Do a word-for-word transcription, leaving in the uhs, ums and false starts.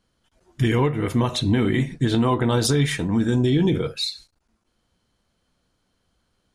The Order of Mata Nui is an organization within the universe.